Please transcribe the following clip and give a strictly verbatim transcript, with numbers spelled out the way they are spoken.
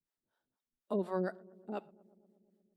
over a